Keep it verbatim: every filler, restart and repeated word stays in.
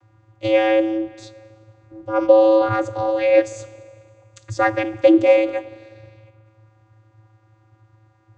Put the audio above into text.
And Bumble, as always. So I've been thinking